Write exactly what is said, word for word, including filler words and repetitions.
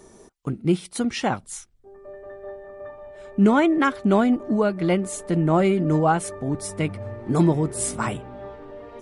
Und nicht zum Scherz. Neun nach neun Uhr glänzte neu Noahs Bootsdeck Nummer zwei.